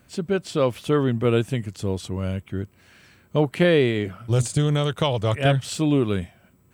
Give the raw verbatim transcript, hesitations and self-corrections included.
It's a bit self-serving, but I think it's also accurate. Okay. Let's do another call, Doctor. Absolutely.